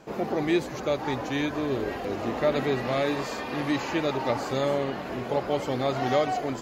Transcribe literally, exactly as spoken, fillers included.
O compromisso que o Estado tem tido de cada vez mais investir na educação e proporcionar as melhores condições